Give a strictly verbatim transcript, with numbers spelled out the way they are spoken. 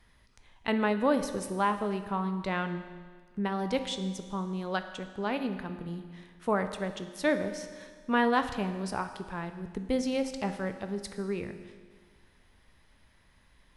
And my voice was laughingly calling down maledictions upon the electric lighting company for its wretched service, my left hand was occupied with the busiest effort of its career.